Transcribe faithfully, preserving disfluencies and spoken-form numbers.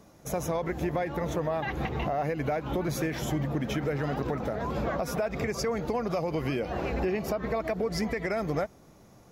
Essa obra que vai transformar a realidade de todo esse eixo sul de Curitiba, da região metropolitana. A cidade cresceu em torno da rodovia e a gente sabe que ela acabou desintegrando, né?